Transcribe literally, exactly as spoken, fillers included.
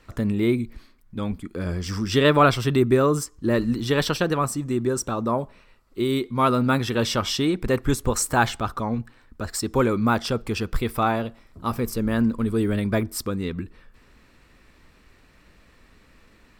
certaines ligues. Donc, euh, j'irai voir la chercher des Bills. La, j'irai chercher la défensive des Bills, pardon. Et Marlon Mack, j'irai chercher. Peut-être plus pour stash, par contre. Parce que c'est pas le match-up que je préfère en fin de semaine au niveau des running backs disponibles.